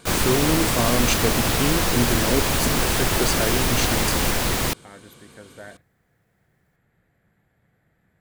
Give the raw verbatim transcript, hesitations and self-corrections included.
Firmen fahren Strategien, um genau diesen Effekt des Heiligenscheins zu